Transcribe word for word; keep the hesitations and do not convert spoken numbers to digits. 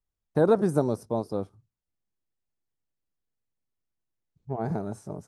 Terra Pizza mı sponsor? Vay anasını.